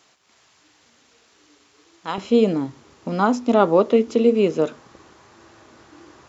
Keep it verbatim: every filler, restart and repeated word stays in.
афина у нас не работает телевизор